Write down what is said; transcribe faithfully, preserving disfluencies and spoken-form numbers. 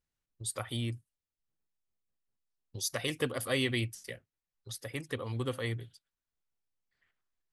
مستحيل. مستحيل تبقى في اي بيت يعني. مستحيل تبقى موجودة في اي بيت.